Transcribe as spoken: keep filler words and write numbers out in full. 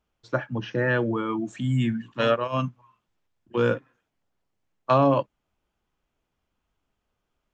سلاح مشاة و- وفي طيران و اه